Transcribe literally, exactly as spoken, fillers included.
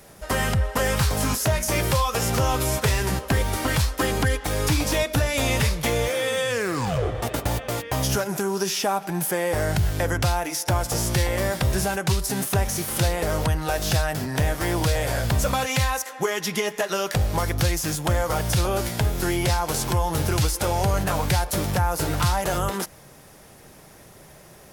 Too sexy for this club spin. D J play it again. Strutting through the shopping fair, everybody starts to stare. Designer boots and flexi flare, wind light shining everywhere. Somebody ask, where'd you get that look? Marketplace is where I took three hours scrolling through a store. Now I got two thousand items.